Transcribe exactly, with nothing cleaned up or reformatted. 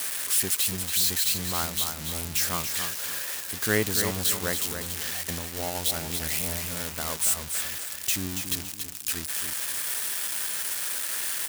fifteen or sixteen miles of the main trunk. The grade is almost regular, and the walls on either hand are about from two to three feet.